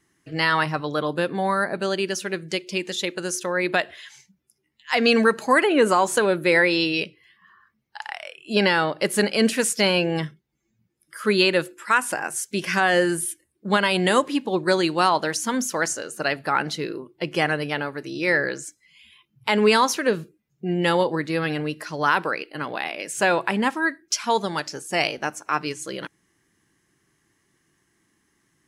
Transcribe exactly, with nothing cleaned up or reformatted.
Now I have a little bit more ability to sort of dictate the shape of the story. But I mean, reporting is also a very, you know, it's an interesting creative process, because when I know people really well, there's some sources that I've gone to again and again over the years, and we all sort of know what we're doing and we collaborate in a way. So I never tell them what to say. That's obviously an